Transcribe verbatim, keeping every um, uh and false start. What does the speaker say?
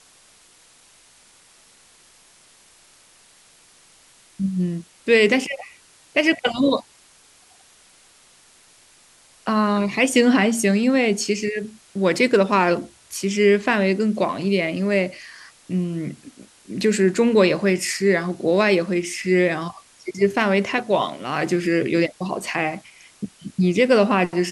嗯，对，但是但是可能我啊，还行还行，因为其实我这个的话，其实范围更广一点，因为嗯，就是中国也会吃，然后国外也会吃，然后其实范围太广了，就是有点不好猜。你这个的话就是。